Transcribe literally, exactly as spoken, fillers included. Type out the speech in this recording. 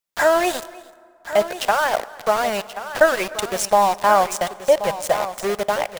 Hurry! And the child, crying, hurried to the small house and hid himself through the night.